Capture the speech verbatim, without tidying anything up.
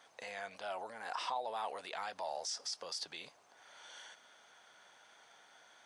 And uh, we're going to hollow out where the eyeball's supposed to be.